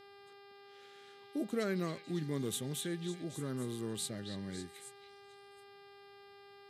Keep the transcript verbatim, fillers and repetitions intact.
Ukrajna úgymond a szomszédjuk, Ukrajna az az ország, amelyik